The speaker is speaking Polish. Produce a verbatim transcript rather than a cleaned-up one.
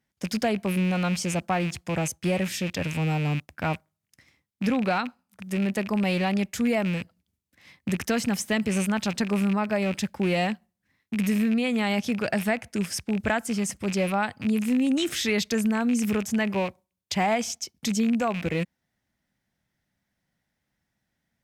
to tutaj powinna nam się zapalić po raz pierwszy czerwona lampka. Druga, gdy my tego maila nie czujemy. Gdy ktoś na wstępie zaznacza, czego wymaga i oczekuje, gdy wymienia, jakiego efektu współpracy się spodziewa, nie wymieniwszy jeszcze z nami zwrotnego cześć czy dzień dobry.